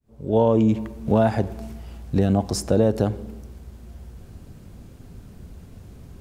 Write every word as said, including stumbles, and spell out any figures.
واي واحد اللي هي ناقص تلاتة